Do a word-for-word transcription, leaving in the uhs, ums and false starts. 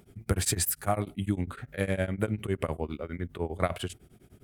persists, Carl Jung. Ε, δεν το είπα εγώ, δηλαδή, μην το γράψεις.